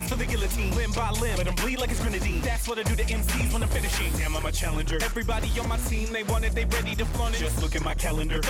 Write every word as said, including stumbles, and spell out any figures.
to the guillotine, limb by limb, let them bleed like it's grenadine. That's what I do to M Cs when I'm finishing. Damn, I'm a challenger. Everybody on my team, they want it, they ready to flaunt it. Just look at my calendar.